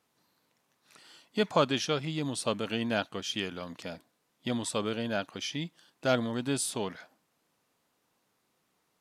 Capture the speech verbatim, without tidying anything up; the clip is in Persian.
یه پادشاهی یه مسابقه نقاشی اعلام کرد. یه مسابقه نقاشی در مورد صلح.